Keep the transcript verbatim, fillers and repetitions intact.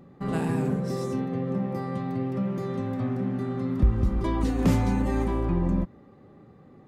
last.